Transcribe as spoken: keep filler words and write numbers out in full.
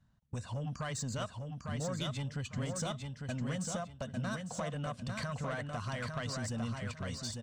With home prices up, home prices mortgage up, interest rates mortgage up, interest and rents up, but not quite enough to counteract the higher prices and interest rates.